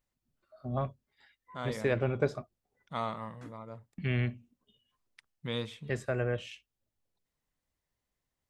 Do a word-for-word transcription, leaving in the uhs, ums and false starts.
اه، ايوه ميسي ايوه. ألفين وتسعة. اه اه بعدها. امم. ماشي. اسأل يا باشا.